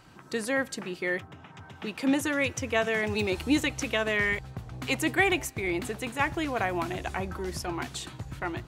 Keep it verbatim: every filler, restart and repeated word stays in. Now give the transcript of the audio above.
deserve to be here. We commiserate together and we make music together. It's a great experience. It's exactly what I wanted. I grew so much from it.